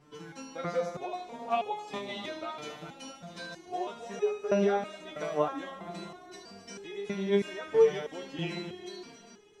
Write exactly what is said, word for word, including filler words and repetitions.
Торжество, а вот синие так. Вот сидят я с Николаем, перед ними светлые пути.